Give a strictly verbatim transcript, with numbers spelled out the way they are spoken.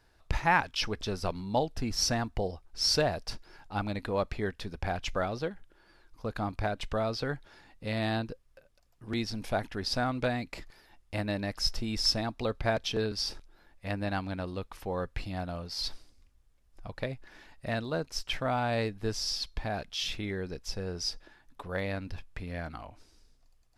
Patch, which is a multi-sample set, I'm going to go up here to the patch browser, click on patch browser, and Reason Factory Sound Bank, N N X T sampler patches, and then I'm going to look for pianos. Okay, and let's try this patch here that says grand piano.